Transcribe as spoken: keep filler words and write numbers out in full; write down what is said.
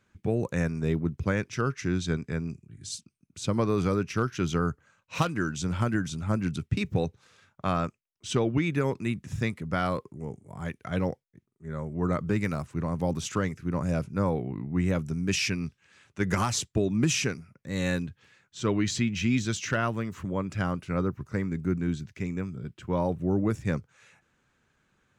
people, and they would plant churches, and, and some of those other churches are hundreds and hundreds and hundreds of people. Uh, so we don't need to think about, well, I, I don't, you know, we're not big enough. We don't have all the strength. We don't have, no, we have the mission, the gospel mission. And so we see Jesus traveling from one town to another, proclaiming the good news of the kingdom. The twelve were with him.